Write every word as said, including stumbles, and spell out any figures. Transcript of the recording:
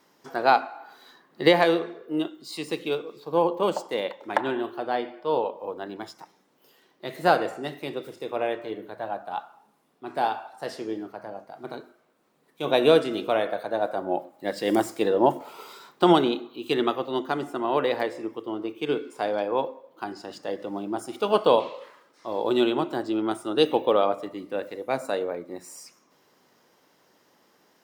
したが、礼拝出席を通して祈りの課題となりました。今朝はですね、継続して来られている方々、また久しぶりの方々、また教会行事に来られた方々もいらっしゃいますけれども、共に生ける誠の神様を礼拝することのできる幸いを感謝したいと思います。一言お祈りを持って始めますので、心を合わせていただければ幸いです。